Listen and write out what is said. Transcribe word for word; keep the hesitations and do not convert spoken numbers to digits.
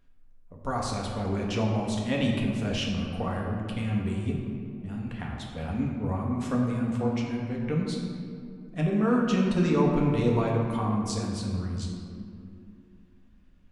a process by which almost any confession required can be, and has been, wrung from the unfortunate victims, and emerge into the open daylight of common sense and reason.